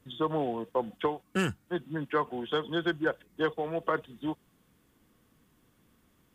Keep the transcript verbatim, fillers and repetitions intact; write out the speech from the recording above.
Justement, comme tout, mais bien sûr, c'est bien, des fois, mon parti,